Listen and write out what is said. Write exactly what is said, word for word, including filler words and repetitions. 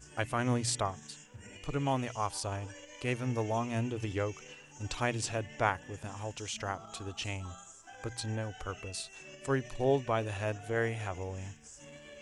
I finally stopped, put him on the offside, gave him the long end of the yoke, and tied his head back with a halter strap to the chain, but to no purpose, for he pulled by the head very heavily.